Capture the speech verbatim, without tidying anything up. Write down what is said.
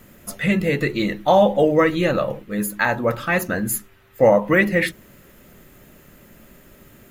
was painted in all-over yellow with advertisements for British